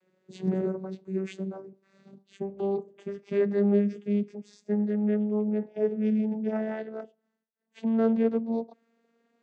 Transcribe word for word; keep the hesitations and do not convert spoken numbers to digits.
Şimdi amaç bu yaşlanalım. Şimdi Türkiye'de mevcut eğitim sisteminde memnun olmayan her velinin bir hayali var. Finlandiya'da bu